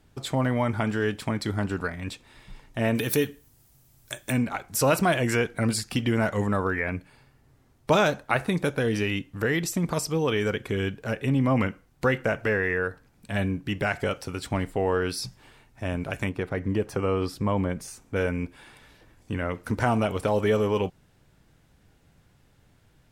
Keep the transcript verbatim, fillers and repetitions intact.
twenty-one hundred, twenty-two hundred range. And if it, and so that's my exit. And I'm just keep doing that over and over again. But I think that there is a very distinct possibility that it could at any moment break that barrier and be back up to the twenty-fours. And I think if I can get to those moments, then, you know, compound that with all the other little